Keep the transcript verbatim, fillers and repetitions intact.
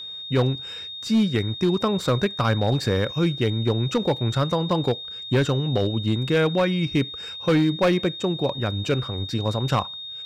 用枝形吊燈上的大蟒蛇去形容中國共產黨當局以一種無言嘅威脅去威逼中國人進行自我審查。